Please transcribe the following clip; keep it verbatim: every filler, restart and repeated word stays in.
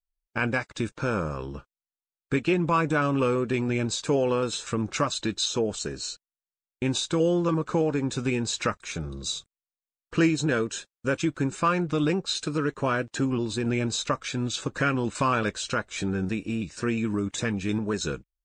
and ActivePerl. Begin by downloading the installers from trusted sources. Install them according to the instructions. Please note that you can find the links to the required tools in the instructions for kernel file extraction in the E three Root Engine Wizard.